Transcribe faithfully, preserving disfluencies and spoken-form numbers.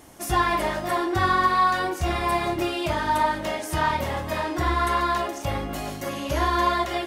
Side of the mountain, the other side of the mountain, the other